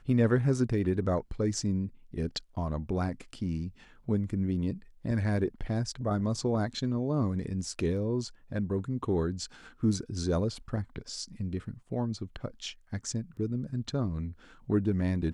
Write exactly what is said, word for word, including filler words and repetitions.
He never hesitated about placing it on a black key when convenient, and had it passed by muscle action alone in scales and broken chords, whose zealous practice in different forms of touch, accent, rhythm, and tone were demanded